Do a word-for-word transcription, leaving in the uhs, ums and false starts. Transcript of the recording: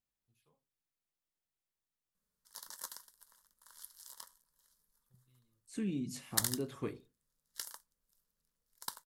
你说，兄弟，最长的腿。